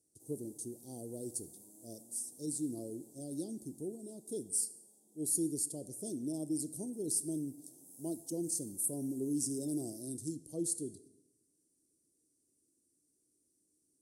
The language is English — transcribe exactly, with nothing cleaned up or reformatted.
equivalent to R-rated. But as you know, our young people and our kids will see this type of thing. Now, there's a congressman, Mike Johnson from Louisiana, and he posted